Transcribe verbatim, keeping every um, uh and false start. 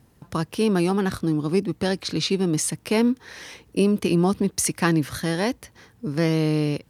פרקים, היום אנחנו עם רבית בפרק שלישי ומסכם עם טעימות מפסיקה נבחרת,